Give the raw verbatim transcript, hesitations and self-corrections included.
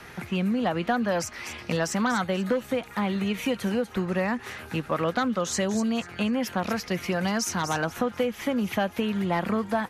cien mil habitantes en la semana del doce al dieciocho de octubre y por lo tanto se une en estas restricciones a Balazote, Cenizate, La Roda